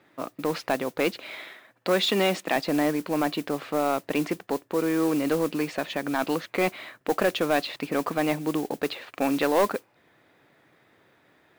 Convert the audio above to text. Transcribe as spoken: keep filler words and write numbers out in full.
dostať opäť. To ešte nie je stratené, diplomati to v princípe podporujú, nedohodli sa však na dĺžke. Pokračovať v tých rokovaniach budú opäť v pondelok.